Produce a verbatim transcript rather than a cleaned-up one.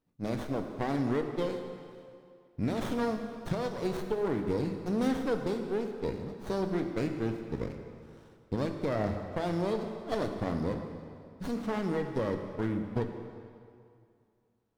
National Prime Rib Day, National Tell a Story Day, and National Babe Ruth Day. Let's celebrate Babe Ruth today. You like uh, prime rib? I like prime rib. Isn't prime rib the where you put